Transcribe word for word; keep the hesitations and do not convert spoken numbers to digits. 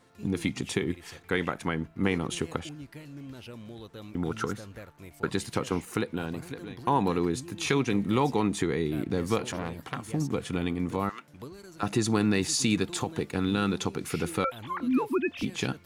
in the future too. Going back to my main answer to your question, more choice. But just to touch on flip learning, flip learning. Our model is the children log on to a their virtual learning platform, virtual learning environment. That is when they see the topic and learn the topic for the first time, not with a teacher.